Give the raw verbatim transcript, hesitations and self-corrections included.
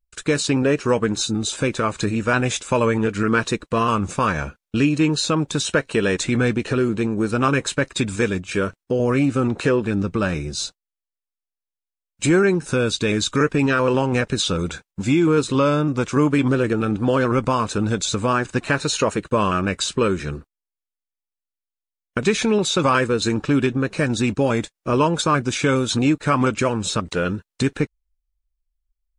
guessing Nate Robinson's fate after he vanished following a dramatic barn fire, leading some to speculate he may be colluding with an unexpected villager, or even killed in the blaze. During Thursday's gripping hour-long episode, viewers learned that Ruby Milligan and Moira Barton had survived the catastrophic barn explosion. Additional survivors included Mackenzie Boyd, alongside the show's newcomer John Sugden, depicted